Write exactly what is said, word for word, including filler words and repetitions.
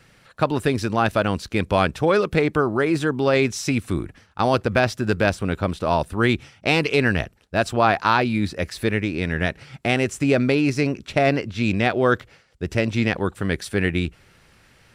A couple of things in life I don't skimp on. Toilet paper, razor blades, seafood. I want the best of the best when it comes to all three. And internet. That's why I use Xfinity Internet. And it's the amazing ten G network. The ten G network from Xfinity.